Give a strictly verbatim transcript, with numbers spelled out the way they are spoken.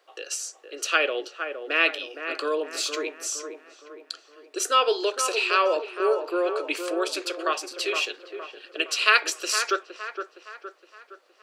this, entitled Maggie, the Girl of the Streets. This novel looks at how a poor girl could be forced into prostitution and attacks the strict